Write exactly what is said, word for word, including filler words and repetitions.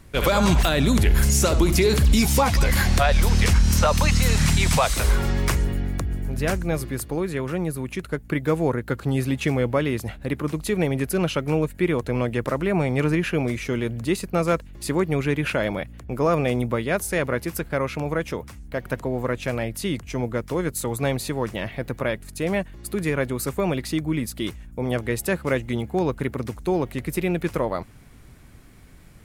ФМ о людях, событиях и фактах. О людях, событиях и фактах. Диагноз бесплодия уже не звучит как приговор и как неизлечимая болезнь. Репродуктивная медицина шагнула вперед, и многие проблемы, неразрешимые еще лет десять назад, сегодня уже решаемы. Главное не бояться и обратиться к хорошему врачу. Как такого врача найти и к чему готовиться, узнаем сегодня. Это проект «В теме». В студии Радиус эф эм Алексей Гулицкий. У меня в гостях врач-гинеколог, репродуктолог Екатерина Петрова.